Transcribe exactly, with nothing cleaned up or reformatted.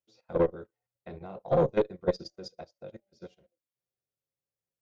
however, and not all of it embraces this aesthetic position.